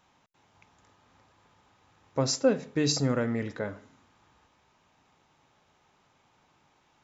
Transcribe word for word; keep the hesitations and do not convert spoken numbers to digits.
поставь песню рамилька